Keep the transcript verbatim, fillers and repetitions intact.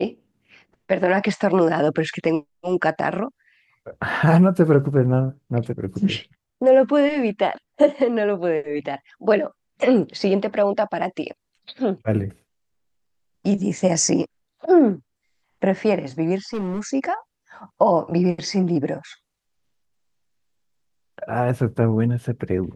¿eh? Perdona que he estornudado, pero es que tengo un catarro. Ah, no te preocupes, no, no te preocupes. No lo puedo evitar, no lo puedo evitar. Bueno, siguiente pregunta para ti. Vale. Y dice así, ¿prefieres vivir sin música o vivir sin libros? Ah, esa está buena esa pregunta.